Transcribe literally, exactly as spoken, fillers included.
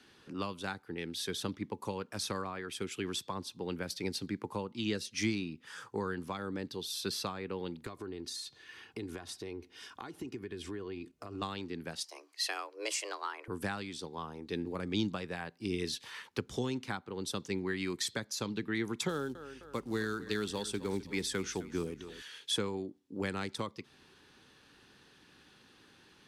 loves acronyms. So some people call it S R I, or socially responsible investing, and some people call it E S G, or environmental, societal, and governance investing. I think of it as really aligned investing. So mission aligned or values aligned. And what I mean by that is deploying capital in something where you expect some degree of return, but where there is also going to be a social good. So when I talk to